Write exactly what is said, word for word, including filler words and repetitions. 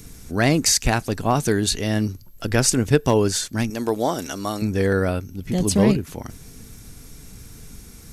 ranks Catholic authors, and Augustine of Hippo is ranked number one among their uh, the people That's who voted right. for him.